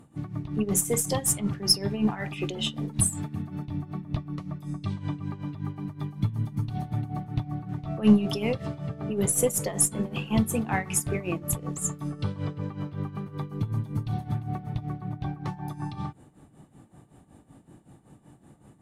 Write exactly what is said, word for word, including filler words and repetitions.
You assist us in preserving our traditions. When you give, you assist us in enhancing our experiences.